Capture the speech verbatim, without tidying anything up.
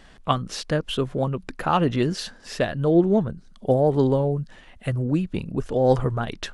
On the steps of one of the cottages sat an old woman, all alone and weeping with all her might.